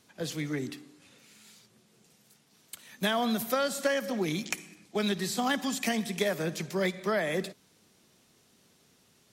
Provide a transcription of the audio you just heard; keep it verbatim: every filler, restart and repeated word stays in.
as we read. Now, on the first day of the week, when the disciples came together to break bread,